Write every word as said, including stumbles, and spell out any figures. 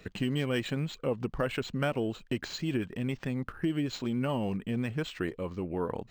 accumulations of the precious metals exceeded anything previously known in the history of the world.